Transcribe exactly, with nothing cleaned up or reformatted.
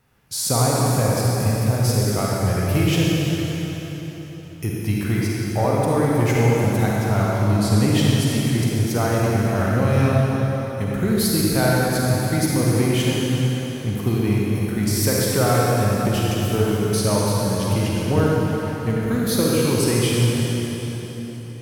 Side effects of antipsychotic medication. It decreased auditory, visual, and tactile hallucinations, decreased anxiety and paranoia, improved sleep patterns, increased motivation, including increased sex drive and ambition to further themselves in education and work, improved socialization,